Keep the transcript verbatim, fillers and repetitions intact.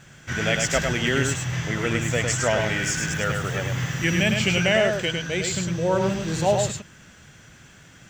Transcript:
The next couple of years, we really think strongly is, is there for him. You mentioned American. Mason Moreland is also